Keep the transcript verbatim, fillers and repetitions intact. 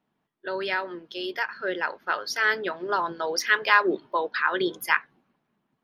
老友唔記得去流浮山湧浪路參加緩步跑練習